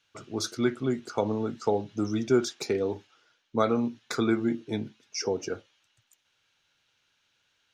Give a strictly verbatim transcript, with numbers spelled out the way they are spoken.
was colloquially commonly called the reeded kale, modern Kaliwi in Georgia.